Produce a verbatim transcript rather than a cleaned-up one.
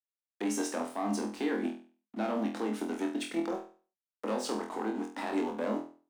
Bassist Alfonso Carey not only played for the Village People, but also recorded with Patti LaBelle